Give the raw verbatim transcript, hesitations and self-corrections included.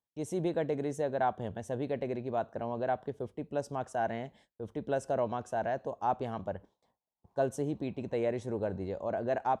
किसी भी कैटेगरी से अगर आप हैं, मैं सभी कैटेगरी की बात कर रहा हूँ, अगर आपके फिफ्टी प्लस मार्क्स आ रहे हैं, फिफ्टी प्लस का रॉ मार्क्स आ रहा है, तो आप यहाँ पर कल से ही पीटी की तैयारी शुरू कर दीजिए। और अगर आप